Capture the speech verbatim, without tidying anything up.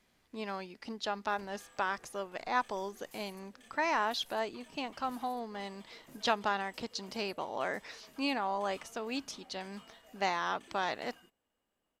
you know, you can jump on this box of apples and crash, but you can't come home and jump on our kitchen table, or, you know, like, so we teach him that, but it